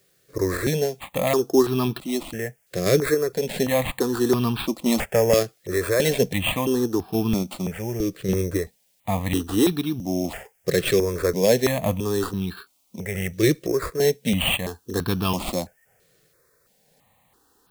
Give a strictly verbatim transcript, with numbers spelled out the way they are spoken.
Пружина в старом кожаном кресле, также на канцелярском зеленом сукне стола лежали запрещенные духовную цензурою книги. «О вреде грибов», — прочел он заглавие одной из них. «Грибы — постная пища», — догадался.